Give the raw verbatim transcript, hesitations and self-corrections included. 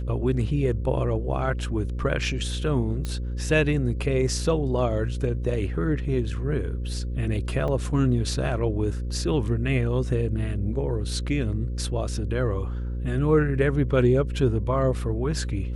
But when he had bought a watch with precious stones set in the case so large that they hurt his ribs, and a California saddle with silver nails and Angora skin suasadero, and ordered everybody up to the bar for whiskey.